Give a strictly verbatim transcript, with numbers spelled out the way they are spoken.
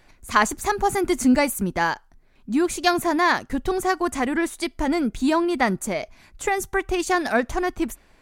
사십삼 퍼센트 증가했습니다. 뉴욕시경 산하 교통사고 자료를 수집하는 비영리 단체 Transportation Alternatives